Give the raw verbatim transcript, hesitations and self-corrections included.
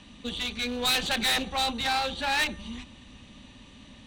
Seeking once again from the outside.